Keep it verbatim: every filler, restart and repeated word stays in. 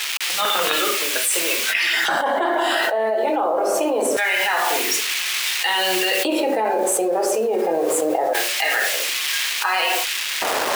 Not only looking, but singing. uh, you know, Rossini is very healthy music. And uh, if you can sing Rossini, you can sing ever. Everything. I